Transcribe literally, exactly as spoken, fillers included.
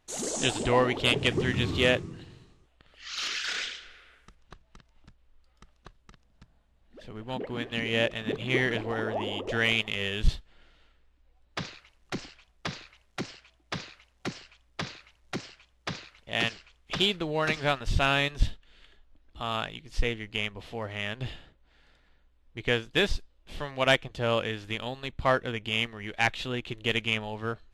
There's a door we can't get through just yet. So we won't go in there yet, and then here is where the drain is. And heed the warnings on the signs. Uh, you can save your game beforehand. Because this, from what I can tell, is the only part of the game where you actually can get a game over.